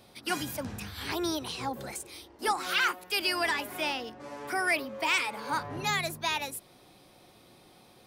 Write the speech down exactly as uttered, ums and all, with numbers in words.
You'll be so tiny and helpless. You'll have to do what I say. Pretty bad, huh? Not as bad as